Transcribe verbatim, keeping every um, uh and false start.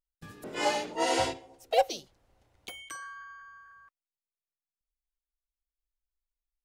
Spiffy.